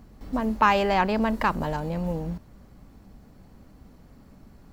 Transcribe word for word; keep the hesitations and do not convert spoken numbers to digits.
มันไปแล้วเนี่ยมันกลับมาแล้วเนี่ยมึง